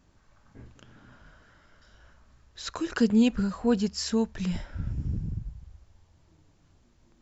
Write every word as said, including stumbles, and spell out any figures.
сколько дней проходит сопли